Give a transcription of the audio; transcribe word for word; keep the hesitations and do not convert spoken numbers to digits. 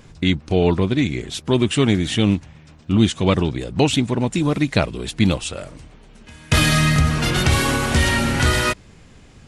y Paul Rodríguez. Producción y edición Luis Covarrubias. Voz informativa Ricardo Espinosa.